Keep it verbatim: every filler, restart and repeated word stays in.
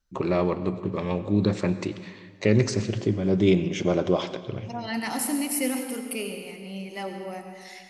كلها برضه بتبقى موجودة، فانت كأنك سافرتي بلدين مش بلد واحدة كمان. اه انا اصلا نفسي اروح تركيا، يعني لو